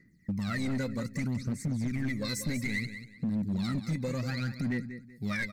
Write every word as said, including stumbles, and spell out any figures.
ಬಾಯಿಂದ ಬರ್ತಿರೋ ಹಸಿ ಈರುಳ್ಳಿ ವಾಸನೆಗೆ ನಂಗೆ ವಾಂತಿ ಬರೋ ಹಾಗಾಗ್ತಿದೆ.